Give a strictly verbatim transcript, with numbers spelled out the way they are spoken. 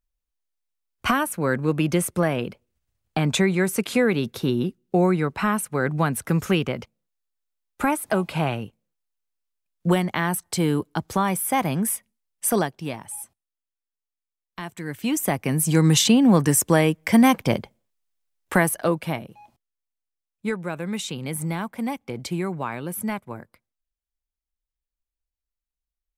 Password will be displayed. Enter your security key or your password once completed. Press OK. When asked to apply settings, select Yes. After a few seconds, your machine will display Connected. Press OK. Your Brother machine is now connected to your wireless network.